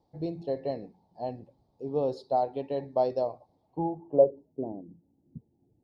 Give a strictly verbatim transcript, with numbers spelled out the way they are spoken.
been threatened and he was targeted by the Ku Klux Klan.